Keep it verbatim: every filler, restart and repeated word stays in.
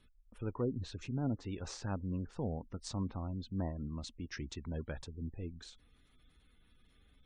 for the greatness of humanity a saddening thought that sometimes men must be treated no better than pigs.